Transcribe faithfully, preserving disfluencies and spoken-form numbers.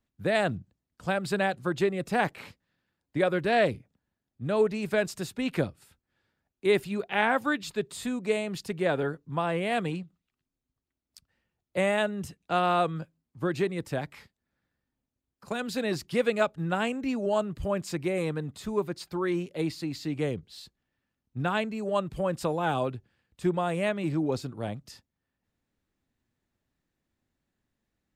Then, Clemson at Virginia Tech the other day. No defense to speak of. If you average the two games together, Miami and um, Virginia Tech, Clemson is giving up ninety-one points a game in two of its three A C C games. ninety-one points allowed to Miami, who wasn't ranked.